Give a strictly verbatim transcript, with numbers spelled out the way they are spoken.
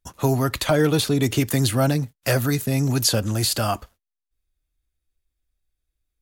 who work tirelessly to keep things running, everything would suddenly stop.